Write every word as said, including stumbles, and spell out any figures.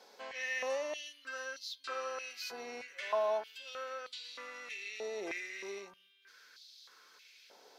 endless mercy offering.